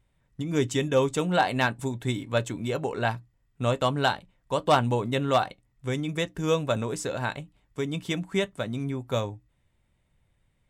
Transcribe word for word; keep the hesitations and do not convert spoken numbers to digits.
những người chiến đấu chống lại nạn phù thủy và chủ nghĩa bộ lạc. Nói tóm lại, có toàn bộ nhân loại với những vết thương và nỗi sợ hãi, với những khiếm khuyết và những nhu cầu.